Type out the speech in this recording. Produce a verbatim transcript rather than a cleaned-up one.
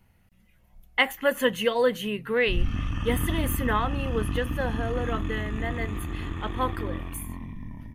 Experts of geology agree. Yesterday's tsunami was just the herald of the imminent apocalypse.